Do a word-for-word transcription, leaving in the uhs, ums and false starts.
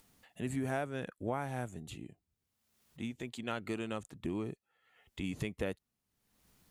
And if you haven't, why haven't you? Do you think you're not good enough to do it? Do you think that